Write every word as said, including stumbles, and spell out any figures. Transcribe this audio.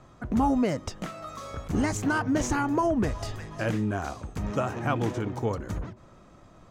moment. Let's not miss our moment. And now, the Hamilton Corner.